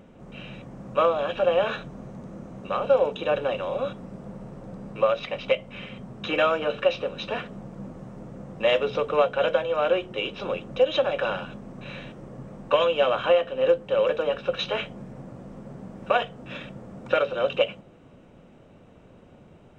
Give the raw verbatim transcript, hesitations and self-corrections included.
もう朝だよ。まだ起きられないの？もしかして昨日夜更かしでもした？寝不足は体に悪いっていつも言ってるじゃないか。今夜は早く寝るって俺と約束して。おい、そろそろ起きて。